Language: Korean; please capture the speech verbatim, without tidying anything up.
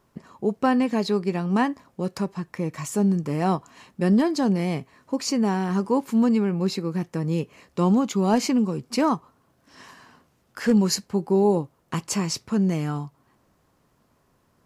오빠네 가족이랑만 워터파크에 갔었는데요. 몇 년 전에 혹시나 하고 부모님을 모시고 갔더니 너무 좋아하시는 거 있죠? 그 모습 보고 아차 싶었네요.